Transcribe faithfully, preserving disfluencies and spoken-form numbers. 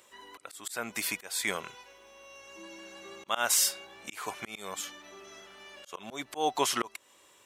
para su santificación. Mas, hijos míos, son muy pocos los que